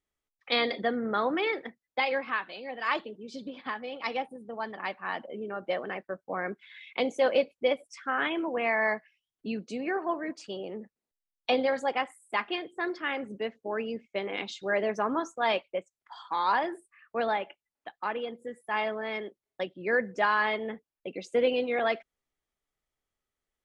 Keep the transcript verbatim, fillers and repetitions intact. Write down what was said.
And the moment that you're having, or that I think you should be having, I guess is the one that I've had, you know, a bit when I perform. And so it's this time where you do your whole routine, and there's like a second sometimes before you finish where there's almost like this pause where like the audience is silent, like you're done, like you're sitting in your like